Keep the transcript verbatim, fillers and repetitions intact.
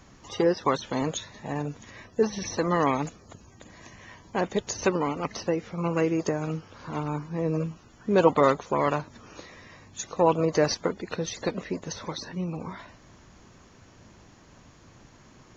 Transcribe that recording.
Cheers, horse ranch. And this is Cimarron. I picked a Cimarron up today from a lady down uh, in Middleburg, Florida. She called me desperate because she couldn't feed this horse anymore.